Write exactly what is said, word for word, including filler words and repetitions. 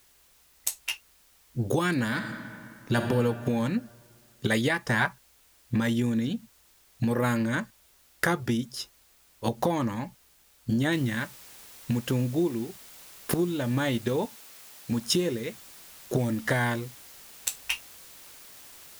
Gwana, labolo kwon, layata, mayuni, muranga, kabic, okono, nyanya, mutungulu, pul lamaido, mucele, kwon kal.